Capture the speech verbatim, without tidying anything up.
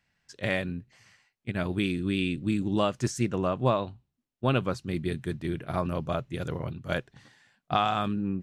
and you know, we we we love to see the love. Well, one of us may be a good dude. I don't know about the other one, but um,